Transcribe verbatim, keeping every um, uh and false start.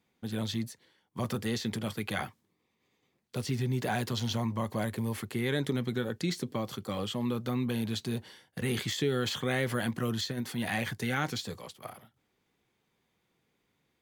Dat je dan ziet wat dat is. En toen dacht ik, ja, dat ziet er niet uit als een zandbak waar ik in wil verkeren. En toen heb ik dat artiestenpad gekozen. Omdat dan ben je dus de regisseur, schrijver en producent van je eigen theaterstuk als het ware.